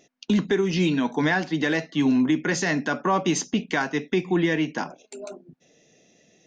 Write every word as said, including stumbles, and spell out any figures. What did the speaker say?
Il perugino, come altri dialetti umbri, presenta proprie e spiccate peculiarità.